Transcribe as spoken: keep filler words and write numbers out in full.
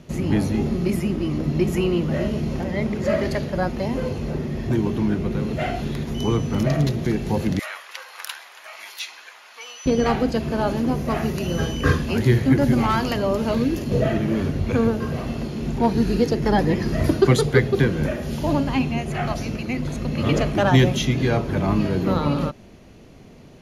Busy busy भी busy नहीं भाई, बिजी के चक्कर आते हैं। नहीं वो तो मुझे पता है, वो लगता है ना कि कॉफी भी कि अगर आपको चक्कर आ रहे हैं तो आप कॉफी पी लो, तुम तो दिमाग लगाओ राहुल, कॉफी पी के चक्कर आ जाएगा। पर्सपेक्टिव है, कौन आएगा ऐसे कॉफी पीने जिसको पी के चक्कर आ जाए। इतनी अच्छी कि आप हैरान रह जाओ।